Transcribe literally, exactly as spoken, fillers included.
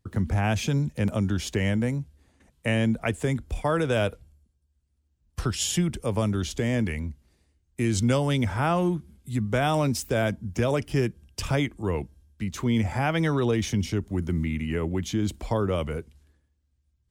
for compassion and understanding. And I think part of that pursuit of understanding is knowing how you balance that delicate tightrope between having a relationship with the media, which is part of it,